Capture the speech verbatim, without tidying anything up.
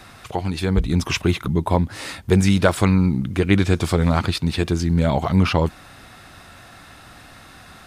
Ich werde mit ihr ins Gespräch bekommen. Wenn sie davon geredet hätte, von den Nachrichten, ich hätte sie mir auch angeschaut.